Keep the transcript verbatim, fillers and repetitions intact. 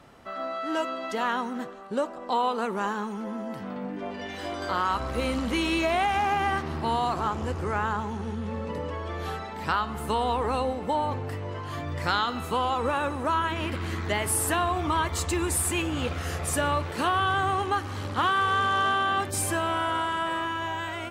Look down, look all around, up in the air or on the ground. Come for a walk, come for a ride, there's so much to see, so come outside.